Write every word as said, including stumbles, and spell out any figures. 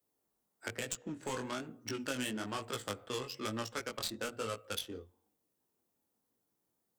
Aquests conformen, juntament amb altres factors, la nostra capacitat d'adaptació.